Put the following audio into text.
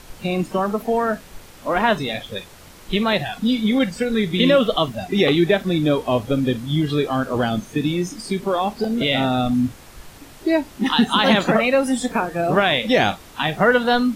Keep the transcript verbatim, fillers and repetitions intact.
Kane Storm before? Or has he, actually? He might have. You, you would certainly be... He knows of them. Yeah, you definitely know of them. They usually aren't around cities super often. Yeah. Um, yeah. I, I like have tornadoes heard... in Chicago. Right. Yeah. I've heard of them.